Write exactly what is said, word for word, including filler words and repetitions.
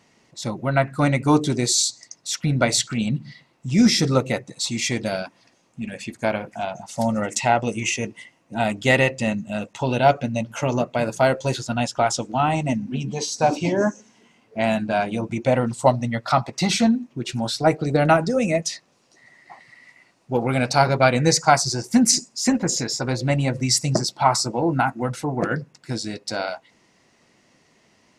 So we're not going to go through this screen by screen. You should look at this. You should, uh, you know, if you've got a, a phone or a tablet, you should uh, get it and uh, pull it up and then curl up by the fireplace with a nice glass of wine and read this stuff here. And uh, you'll be better informed than your competition, which most likely they're not doing it. What we're going to talk about in this class is a synthesis of as many of these things as possible, not word for word, because it uh,